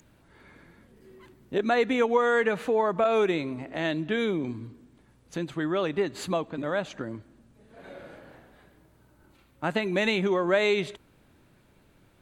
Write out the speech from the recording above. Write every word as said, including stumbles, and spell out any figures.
It may be a word of foreboding and doom, since we really did smoke in the restroom. I think many who are raised